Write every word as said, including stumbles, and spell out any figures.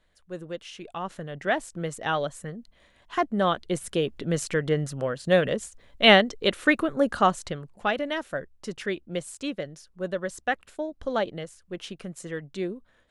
with which she often addressed Miss Allison, had not escaped Mister Dinsmore's notice, and it frequently cost him quite an effort to treat Miss Stevens with the respectful politeness which he considered due